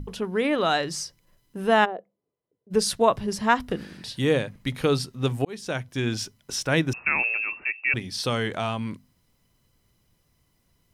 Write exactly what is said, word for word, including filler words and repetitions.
to realise that the swap has happened. Yeah, because the voice actors stay the same. So, um,